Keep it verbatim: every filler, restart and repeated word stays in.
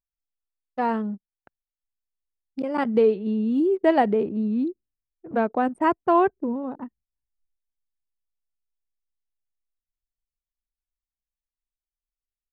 càng nghĩa là để ý, rất là để ý và quan sát tốt, đúng không ạ?